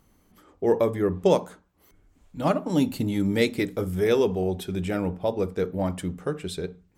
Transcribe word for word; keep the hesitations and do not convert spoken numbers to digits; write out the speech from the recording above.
or of your book, not only can you make it available to the general public that want to purchase it,